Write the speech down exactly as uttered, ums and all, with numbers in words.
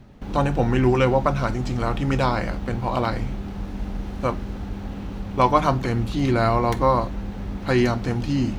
ตอนนี้ผมไม่รู้เลยว่าปัญหาจริงๆแล้วที่ไม่ได้อะเป็นเพราะอะไรแบบเราก็ทำเต็มที่แล้วเราก็พยายามเต็มที่